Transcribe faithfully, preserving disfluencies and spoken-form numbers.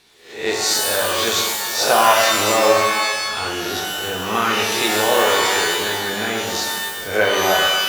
It's uh, just starts low and a minor key or and then remains very low.